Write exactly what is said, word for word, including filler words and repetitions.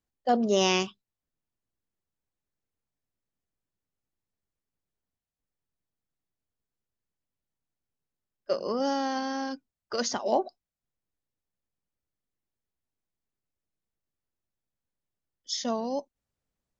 Cơm nhà. Cửa cửa sổ. Số.